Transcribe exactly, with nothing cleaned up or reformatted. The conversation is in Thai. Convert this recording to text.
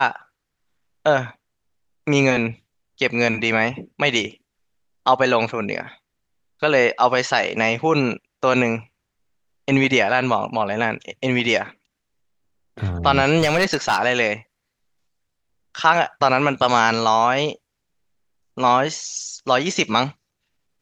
เออมีเงินเก็บเงินดีไหมไม่ดีเอาไปลงทุนเนีกว่ยก็เลยเอาไปใส่ในหุ้นตัวหนึ่ง Nvidia ร้านบอกบอกเลยร้าน Nvidia อ่ตอนนั้นายังไม่ได้ศึกษาอะไรเลยค่าตอนนั้นมันประมาณร้อยร้อยร้อยยี่สิบมั้ง